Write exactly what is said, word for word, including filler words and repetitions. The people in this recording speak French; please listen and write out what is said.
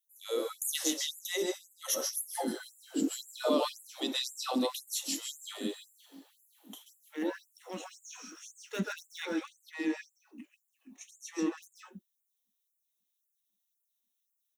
euh, crédibilité. Je trouve que je suis d'avoir exprimé des sortes d'inquiétudes et franchement, je suis tout à fait d'accord avec toi, mais je suis